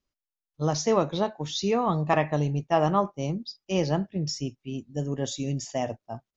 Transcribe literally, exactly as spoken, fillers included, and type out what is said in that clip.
La seua execució, encara que limitada en el temps, és en principi de duració incerta.